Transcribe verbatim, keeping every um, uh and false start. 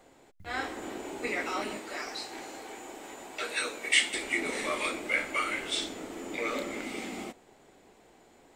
We are all you've got. What the hell makes you think you know about vampires? Well,